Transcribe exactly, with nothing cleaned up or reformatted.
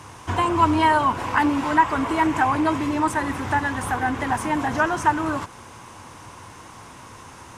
Tengo miedo a ninguna contienda. Hoy nos vinimos a disfrutar al restaurante La Hacienda. Yo los saludo.